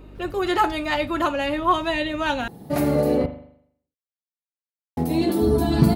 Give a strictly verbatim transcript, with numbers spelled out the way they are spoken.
แล้วกูจะทำยังไงกูทำอะไรให้พ่อแม่ได้บ้างอะ